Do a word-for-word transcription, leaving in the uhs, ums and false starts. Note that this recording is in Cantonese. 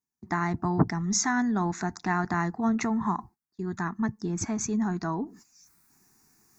大埔錦山路佛教大光中學要搭乜嘢車先去到